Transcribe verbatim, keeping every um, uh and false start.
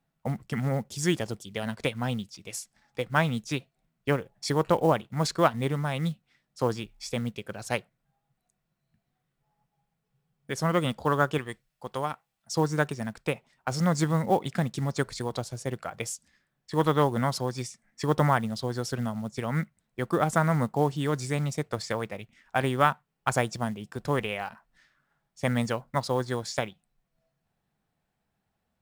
もう気づいた時ではなくて毎日です。で、毎日夜、仕事終わり、もしくは寝る前に掃除してみてください。で、その時に心がけるべきことは、掃除だけじゃなくて、明日の自分をいかに気持ちよく仕事させるかです。仕事道具の掃除、仕事周りの掃除をするのはもちろん、翌朝飲むコーヒーを事前にセットしておいたり、あるいは朝一番で行くトイレや洗面所の掃除をしたり、